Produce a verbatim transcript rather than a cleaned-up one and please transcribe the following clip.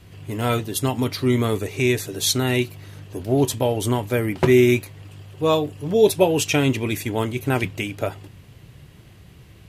You know, there's not much room over here for the snake. The water bowl's not very big. Well, the water bowl's changeable if you want. You can have it deeper.